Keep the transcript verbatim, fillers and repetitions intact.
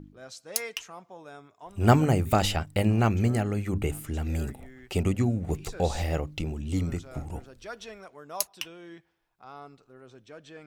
Namna Ivasha en nam minyalo yude flamingo kendo jowuoth ohero timo limbe kuro.